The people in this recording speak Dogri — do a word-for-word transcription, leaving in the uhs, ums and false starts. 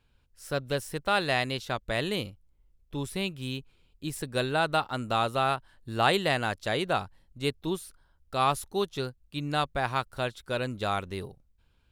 सदस्यता लैने शा पैह्‌लें, तुसें गी इस गल्ला दा अंदाज़ा लाई लैना चाहिदा जे तुस कास्को च किन्ना पैहा खर्च करन जा'रदे ओ।